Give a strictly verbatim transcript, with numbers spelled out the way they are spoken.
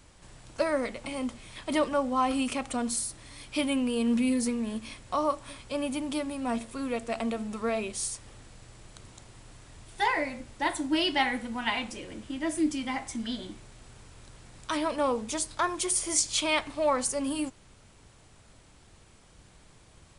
third, and I don't know why he kept on s hitting me and abusing me. Oh, and he didn't give me my food at the end of the race. Third? That's way better than what I do, and he doesn't do that to me. I don't know, just I'm just his champ horse, and he